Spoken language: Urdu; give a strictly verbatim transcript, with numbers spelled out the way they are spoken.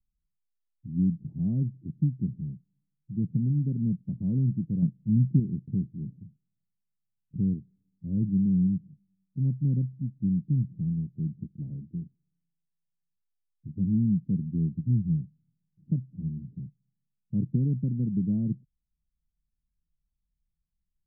یہ جہاز اسی کے ہیں جو سمندر میں پہاڑوں کی طرح اونچے اٹھے ہوئے ہیں۔ پھر اے جن و انس، تم اپنے رب کی کن کن شانوں کو جھٹلاؤ گے؟ زمین پر جو بھی ہیں سب فانی ہیں، اور تیرے پروردگار